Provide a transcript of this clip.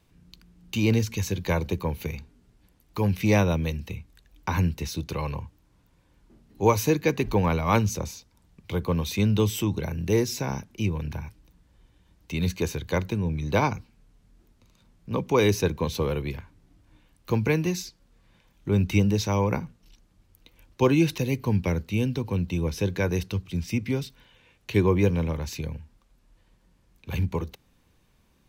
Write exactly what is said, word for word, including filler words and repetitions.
Tienes que acercarte con fe, confiadamente, ante su trono. O acércate con alabanzas, reconociendo su grandeza y bondad. Tienes que acercarte en humildad. No puede ser con soberbia. ¿Comprendes? ¿Lo entiendes ahora? Por ello estaré compartiendo contigo acerca de estos principios que gobiernan la oración. La, import-